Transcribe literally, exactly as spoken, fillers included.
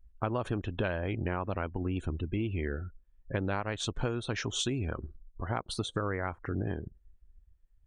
I love him today, now that I believe him to be here, and that I suppose I shall see him, perhaps this very afternoon.